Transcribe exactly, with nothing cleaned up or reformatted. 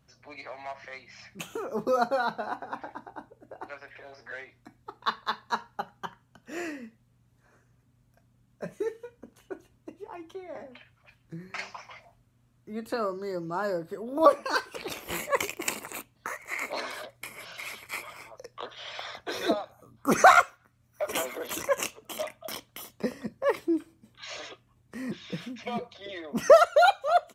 booty on my face. Because it feels great. I can't. You're telling me and Maya can what? Fuck you.